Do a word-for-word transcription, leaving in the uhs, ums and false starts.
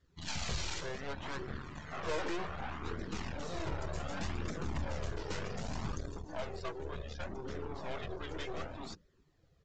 Radio check. Cody. On subposition. Solid will be good to